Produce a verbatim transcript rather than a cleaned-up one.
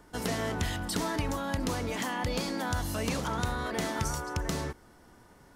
twenty-one when you had enough, are you honest?